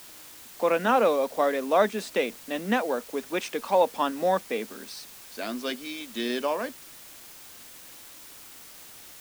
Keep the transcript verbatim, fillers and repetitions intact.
Coronado acquired a large estate and a network with which to call upon more favors. Sounds like he did all right.